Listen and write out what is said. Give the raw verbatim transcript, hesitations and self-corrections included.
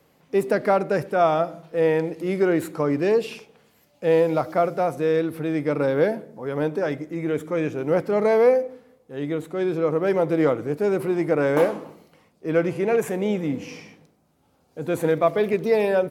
Esta carta está en Igros Kodesh, en las cartas del Frierdiker Rebbe. Obviamente hay Igros Kodesh de nuestro Rebbe y hay Igros Kodesh de los Rebbeim anteriores. Este es del Frierdiker Rebbe. El original es en Yiddish. Entonces en el papel que tienen